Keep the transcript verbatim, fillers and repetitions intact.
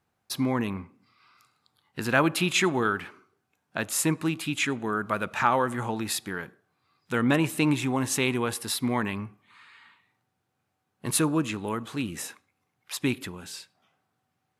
this morning is that I would teach your word. I'd simply teach your word by the power of your Holy Spirit. There are many things you want to say to us this morning. And so would you, Lord, please speak to us.